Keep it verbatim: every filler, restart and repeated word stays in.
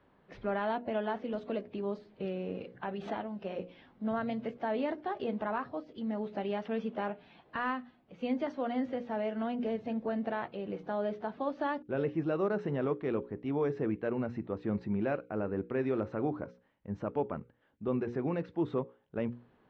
explorada, pero las y los colectivos eh, avisaron que nuevamente está abierta y en trabajos, y me gustaría solicitar a Ciencias Forenses saber, ¿no?, en qué se encuentra el estado de esta fosa. La legisladora señaló que el objetivo es evitar una situación similar a la del predio Las Agujas, en Zapopan, donde, según expuso, la